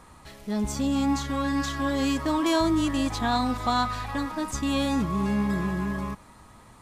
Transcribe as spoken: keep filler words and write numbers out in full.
让青春吹动了你的长发，让它牵引你